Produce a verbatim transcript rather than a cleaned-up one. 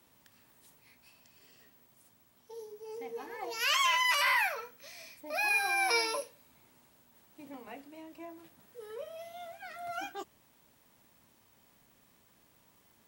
Say hi. Say hi. You don't like to be on camera?